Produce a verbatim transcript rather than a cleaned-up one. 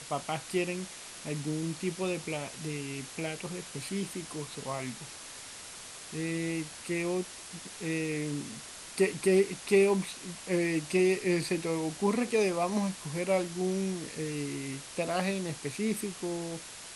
papás quieren algún tipo de, pla de platos específicos o algo. Eh, ¿qué, eh, ¿qué, qué, qué, eh, qué eh, se te ocurre que debamos escoger algún eh, traje en específico?